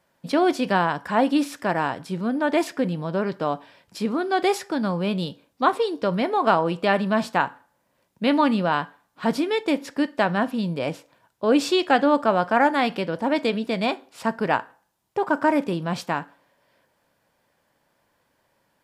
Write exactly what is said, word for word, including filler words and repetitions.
ジョージが会議室から自分のデスクに戻ると、自分のデスクの上にマフィンとメモが置いてありました。メモには、初めて作ったマフィンです。美味しいかどうかわからないけど食べてみてね、さくら。と書かれていました。